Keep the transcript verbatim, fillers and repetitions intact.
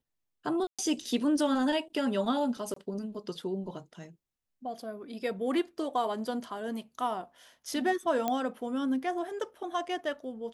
한 번씩 기분 전환할 겸 영화관 가서 보는 것도 좋은 것 같아요. 맞아요. 이게 몰입도가 완전 다르니까 음, 집에서 영화를 보면은 계속 핸드폰 하게 되고 뭐